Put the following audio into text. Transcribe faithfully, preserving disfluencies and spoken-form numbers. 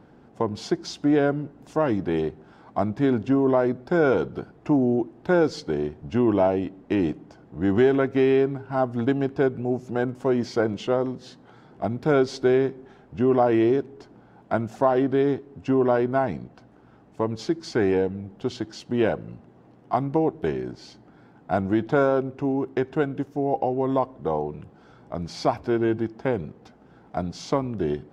from six p m Friday until July third to Thursday, July eighth. We will again have limited movement for essentials on Thursday, July eighth, and Friday, July ninth, from six a m to six p m on both days, and return to a twenty-four hour lockdown on Saturday the tenth and Sunday